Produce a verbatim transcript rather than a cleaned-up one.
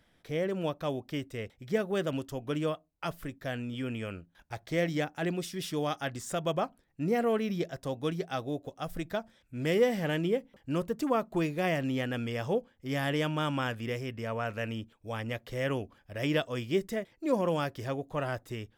kerĩ mwaka ũkĩte gĩa gwetha mũtongoria wa African Union. Akeria ari mũciĩ ũcio wa Addis Ababa nĩ aroririe atongoria a gũkũ Afrika meyeheranie na ũteti wa kwĩgayania na mĩaho ya arĩa mamathire hĩndĩ ya wathani wa Nyakeru. Raila oigĩte nĩ ũhoro wa kĩeha gũkora atĩ